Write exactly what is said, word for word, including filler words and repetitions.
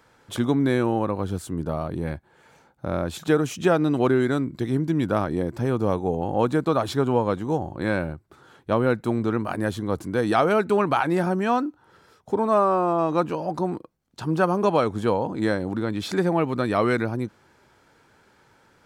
즐겁네요라고 하셨습니다. 예. 아, 실제로 쉬지 않는 월요일은 되게 힘듭니다. 예, 타이어드하고 어제 또 날씨가 좋아가지고 예, 야외 활동들을 많이 하신 것 같은데 야외 활동을 많이 하면 코로나가 조금 잠잠한가 봐요, 그죠? 예, 우리가 이제 실내 생활보다는 야외를 하니